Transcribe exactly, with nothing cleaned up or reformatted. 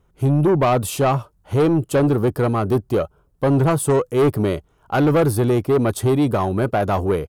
ہندو بادشاہ ہیم چندر وکرمادتیہ پندرہ سو ایک میں الور ضلع کے مچھیری گاؤں میں پیدا ہوئے۔